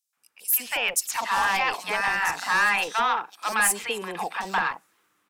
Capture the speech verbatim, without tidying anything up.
พิเศษเฉพาะแค่อุทยานใช่ก็ประมาณ สี่หมื่นหกพัน บาท